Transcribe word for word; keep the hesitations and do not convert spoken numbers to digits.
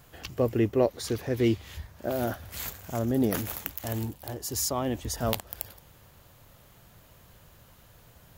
bubbly blocks of heavy uh, aluminium, and it's a sign of just how